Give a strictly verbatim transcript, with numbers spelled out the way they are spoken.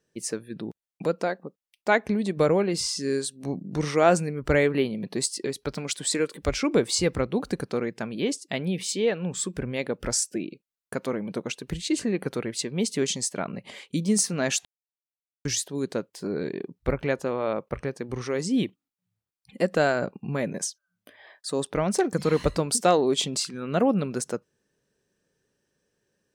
имеется в виду. Вот так вот. Так люди боролись с буржуазными проявлениями. То есть, потому что в «Селедке под шубой» все продукты, которые там есть, они все, ну, супер-мега простые. Которые мы только что перечислили, которые все вместе очень странные. Единственное, что существует от проклятого, проклятой буржуазии, это майонез. Соус провансаль, который потом стал очень сильно народным, достаточно